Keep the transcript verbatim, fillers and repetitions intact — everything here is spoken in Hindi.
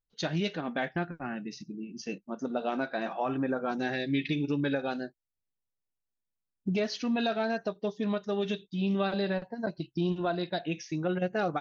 चाहिए कहाँ, बैठना कहाँ है बेसिकली इसे, मतलब लगाना कहाँ है, हॉल में लगाना है, मीटिंग रूम में लगाना है? गेस्ट रूम में लगाना है तब तो फिर मतलब वो जो तीन वाले रहते हैं ना, कि तीन वाले का एक सिंगल रहता है और